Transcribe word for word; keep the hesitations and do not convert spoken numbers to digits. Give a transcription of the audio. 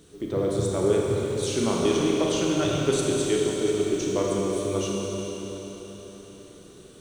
w szpitalach zostały wstrzymane. Jeżeli patrzymy na inwestycje, to też dotyczy bardzo mocno naszych